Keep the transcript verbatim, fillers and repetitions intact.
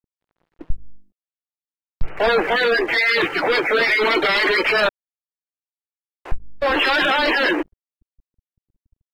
All forward G's to quit three eighty-one to hydrant check. Charge hydrant.